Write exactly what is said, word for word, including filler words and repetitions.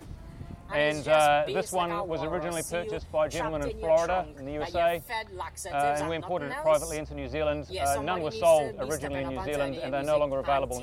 And uh, this one was originally purchased by a gentleman in Florida, in the U S A, uh, and we imported it privately into New Zealand. Uh, none were sold originally in New Zealand, and they're no longer available